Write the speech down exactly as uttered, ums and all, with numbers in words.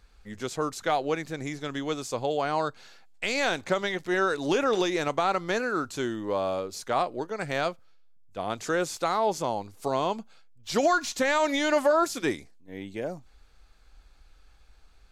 You just heard Scott Whittington. He's going to be with us the whole hour. And coming up here literally in about a minute or two, uh, Scott, we're going to have Dontrez Styles on from Georgetown University. There you go.